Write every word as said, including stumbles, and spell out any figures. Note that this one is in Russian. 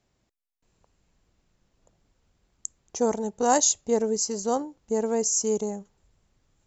черный плащ первый сезон первая серия